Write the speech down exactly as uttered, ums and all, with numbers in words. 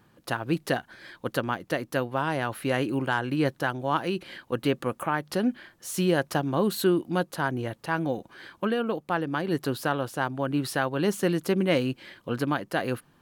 Tavita o tamaita i tau vai au fiai ulalia tangoai o Deborah Crichton, Sia Tamosu, Matania Tango. O leo lo pale mai le tau salo sa mua New South Wales le teminei o le tamaita i